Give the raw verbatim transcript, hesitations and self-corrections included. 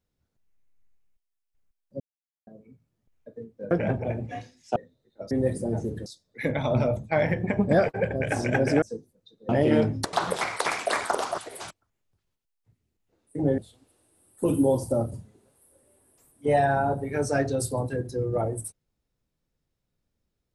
I think that so, next time is out of time. Yeah, that's, that's good. Thank you. Image, put more stuff. Yeah, because I just wanted to write